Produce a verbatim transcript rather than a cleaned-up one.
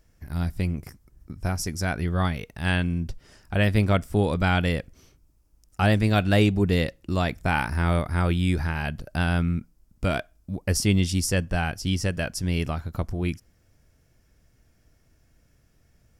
I think that's exactly right. And I don't think I'd thought about it. I don't think I'd labelled it like that, how, how you had. Um, but as soon as you said that, so you said that to me like a couple of weeks